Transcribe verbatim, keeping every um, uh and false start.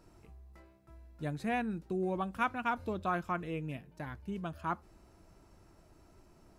อย่างเช่นตัวบังคับนะครับตัวจอยคอนเองเนี่ยจากที่บังคับ